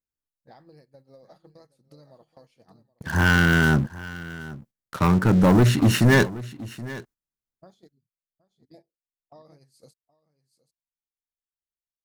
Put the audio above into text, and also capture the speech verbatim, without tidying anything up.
Ya عم ده ده لو آخر بلد في الدنيا ما أروحهاش يا عم. Ha. Kanka dalış işine ماشي. لا. اه هي الس-